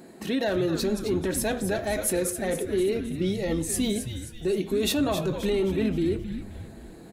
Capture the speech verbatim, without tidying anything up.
three dimensions intercept the axes at A, B and C, the equation of the plane will be